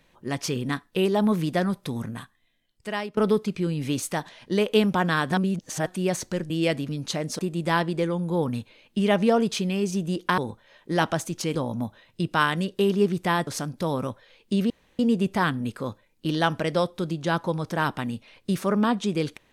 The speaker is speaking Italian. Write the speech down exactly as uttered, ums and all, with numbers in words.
la cena e la movida notturna. Tra i prodotti più in vista, le empanadillas per dia di Vincenzo di Davide Longoni, i ravioli cinesi di A O, la pasticceria Domo, i pani e il lievitato Santoro, i vini di Tannico, il lampredotto di Giacomo Trapani, i formaggi del